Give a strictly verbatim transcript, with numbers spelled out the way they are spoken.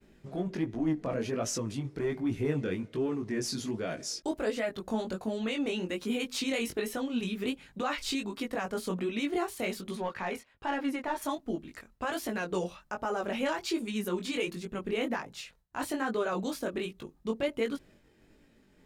contribui para a geração de emprego e renda em torno desses lugares. O projeto conta com uma emenda que retira a expressão livre do artigo que trata sobre o livre acesso dos locais para a visitação pública. Para o senador, a palavra relativiza o direito de propriedade. A senadora Augusta Brito, do P T do